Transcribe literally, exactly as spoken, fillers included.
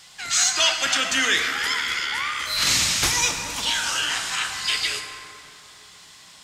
Stop what you're doing!